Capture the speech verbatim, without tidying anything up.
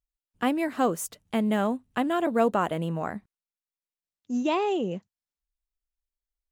I'm your host, and no, I'm not a robot anymore. Yay!